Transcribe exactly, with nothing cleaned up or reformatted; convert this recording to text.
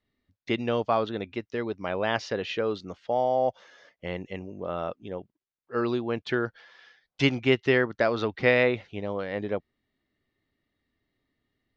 Didn't know if I was going to get there with my last set of shows in the fall and, and uh, you know, early winter. Didn't get there, but that was okay. You know, I ended up